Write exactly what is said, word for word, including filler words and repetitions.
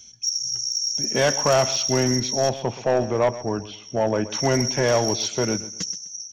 The aircraft's wings also folded upwards, while a twin tail was fitted.